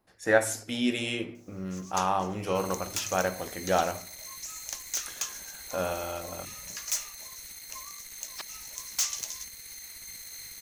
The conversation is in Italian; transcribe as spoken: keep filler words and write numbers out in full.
se aspiri mh, a un giorno partecipare a qualche gara. Eh,